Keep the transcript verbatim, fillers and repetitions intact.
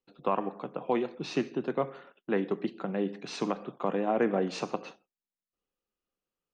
arvukate hoiatussiltidega leidub ikka neid, kes suletud karjääri väisavad.